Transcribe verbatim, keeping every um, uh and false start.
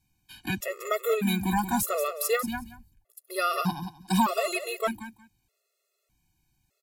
Et, et mä kyllä niin kuin rakastan lapsia ja haaveilin niin kuin